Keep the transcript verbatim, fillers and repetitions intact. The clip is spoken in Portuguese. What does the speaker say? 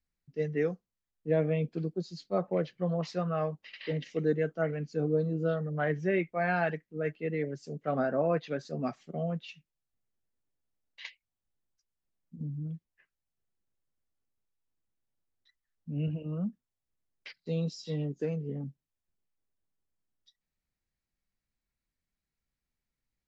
entendeu? Já vem tudo com esses pacotes promocional que a gente poderia estar vendo se organizando. Mas e aí, qual é a área que tu vai querer? Vai ser um camarote? Vai ser uma fronte? Uhum. Uhum. Sim, sim, entendi.